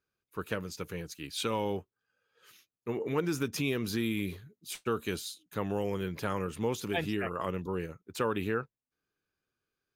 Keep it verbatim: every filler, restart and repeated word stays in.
for Kevin Stefanski. So when does the T M Z circus come rolling in town, or is most of it here on in Berea? It's already here?